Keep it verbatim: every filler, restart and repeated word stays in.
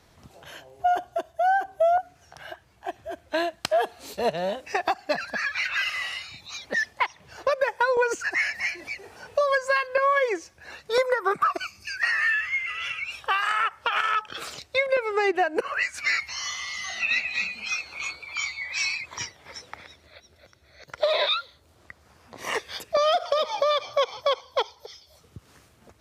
What the hell was that? What was that noise? You've never made... You've never made that noise.